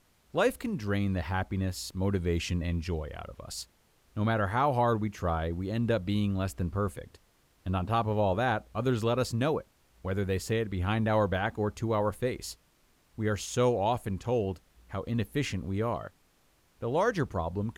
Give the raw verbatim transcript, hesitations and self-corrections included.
Life can drain the happiness, motivation, and joy out of us. No matter how hard we try, we end up being less than perfect. And on top of all that, others let us know it, whether they say it behind our back or to our face. We are so often told how inefficient we are. The larger problem